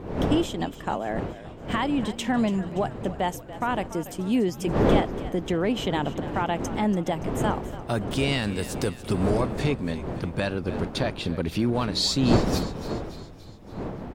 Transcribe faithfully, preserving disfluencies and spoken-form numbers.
application of color, how do you determine what the best product is to use to get the duration out of the product and the deck itself? Again, the, the, the more pigment, the better the protection. But if you want to see